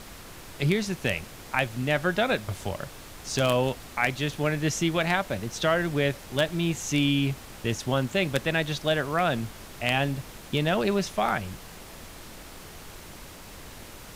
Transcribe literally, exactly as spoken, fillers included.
here's the thing. I've never done it before. So I just wanted to see what happened. It started with, let me see this one thing. But then I just let it run. And, you know, it was fine.